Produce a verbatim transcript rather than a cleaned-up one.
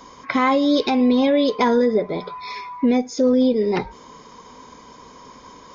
Mackay and Mary Elizabeth Mitsilina.